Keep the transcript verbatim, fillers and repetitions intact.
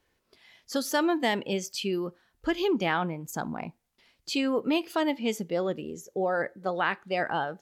So some of them is to put him down in some way, to make fun of his abilities or the lack thereof,